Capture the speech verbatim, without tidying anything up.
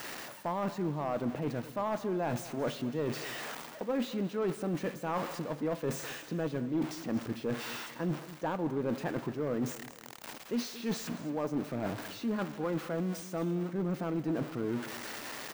far too hard and paid her far too less for what she did. Although she enjoyed some trips out of the office to measure meat temperature and dabbled with her technical drawings, this just wasn't for her. She had boyfriends, some whom her family didn't approve,